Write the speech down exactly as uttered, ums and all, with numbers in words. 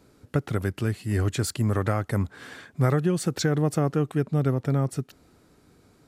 Petr Wittlich je jihočeským rodákem. Narodil se dvacátého třetího května devatenáct set